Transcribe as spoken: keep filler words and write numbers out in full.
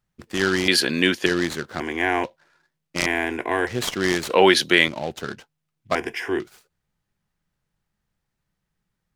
theories and new theories are coming out, and our history is always being altered by the truth.